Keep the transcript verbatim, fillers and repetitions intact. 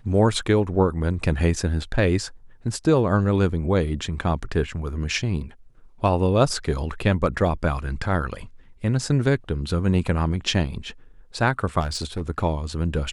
More skilled workmen can hasten his pace and still earn a living wage in competition with a machine, while the less skilled can but drop out entirely, innocent victims of an economic change, sacrifices to the cause of industrial